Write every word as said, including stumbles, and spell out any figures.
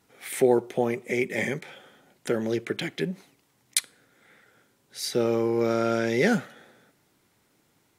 four point eight amp, thermally protected. So uh, yeah.